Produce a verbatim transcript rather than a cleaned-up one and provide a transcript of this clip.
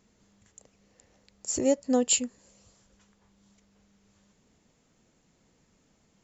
цвет ночи